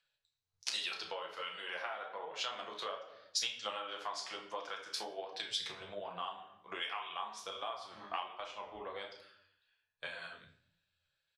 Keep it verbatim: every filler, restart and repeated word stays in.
i Göteborg för nu är det här ett par år sedan, men då tror jag att snittlönen när det fanns klubb var trettiotvå tusen kronor i månaden, och då är det alla anställda, alltså mm. all personal på bolaget. Um,